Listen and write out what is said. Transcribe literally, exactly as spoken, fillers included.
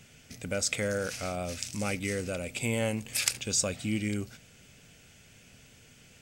the best care of my gear that I can, just like you do.